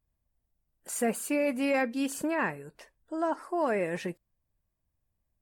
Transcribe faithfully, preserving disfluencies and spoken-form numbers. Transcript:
Соседи объясняют, плохое же